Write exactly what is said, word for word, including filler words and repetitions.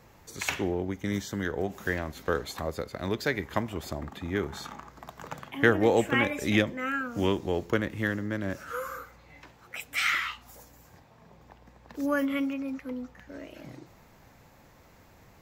the school. We can use some of your old crayons first. How's that sound? It looks like it comes with some to use. I'm here, we'll open it. Yep. Right we'll we'll open it here in a minute. Look at that. one hundred twenty crayons.